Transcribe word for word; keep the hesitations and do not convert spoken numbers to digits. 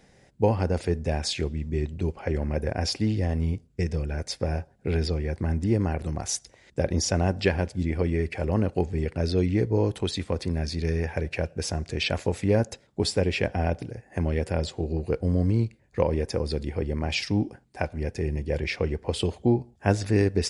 با هدف دستیابی به دو پیامد اصلی، یعنی عدالت و رضایتمندی مردم است. در این سند جهتگیری‌های کلان قوه قضاییه با توصیفاتی نظیر حرکت به سمت شفافیت، گسترش عدل، حمایت از حقوق عمومی، رعایت آزادی‌های مشروع، تقویت نگرش‌های پاسخگو، حذف